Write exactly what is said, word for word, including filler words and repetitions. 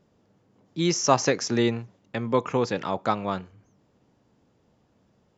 East Sussex Lane Amber Close and Hougang One